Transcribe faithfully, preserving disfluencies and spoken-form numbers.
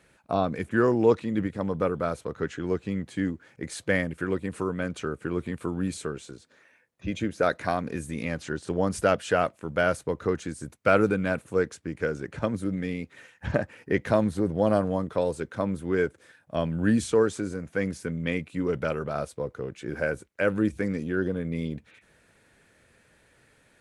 Um, if you're looking to become a better basketball coach, you're looking to expand, if you're looking for a mentor, if you're looking for resources, teach hoops dot com is the answer. It's the one-stop shop for basketball coaches. It's better than Netflix because it comes with me. It comes with one-on-one calls. It comes with um, resources and things to make you a better basketball coach. It has everything that you're going to need